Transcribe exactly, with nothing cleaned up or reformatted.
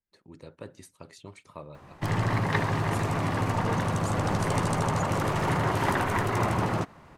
où t'as pas de distraction, tu travailles. Après, c'est un peu comme ça, comme ça, comme ça, comme ça.